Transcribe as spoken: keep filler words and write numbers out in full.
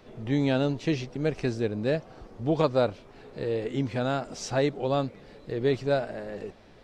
Dünyanın çeşitli merkezlerinde bu kadar e, imkana sahip olan e, belki de e,